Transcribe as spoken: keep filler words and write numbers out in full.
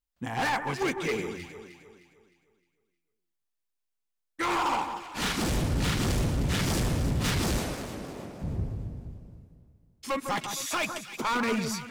Now that was wicked! For fuck's sake, ponies!